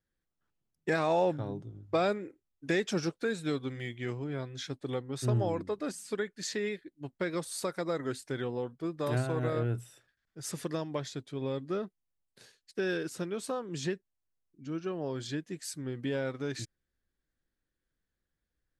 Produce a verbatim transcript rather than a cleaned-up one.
Ya o Kaldı. ben de çocukta izliyordum Yu-Gi-Oh'u yanlış hatırlamıyorsam. Hmm. Orada da sürekli şeyi bu Pegasus'a kadar gösteriyorlardı. Daha Ha, sonra evet. sıfırdan başlatıyorlardı. İşte sanıyorsam Jet Jojo mu Jetix mi bir yerde işte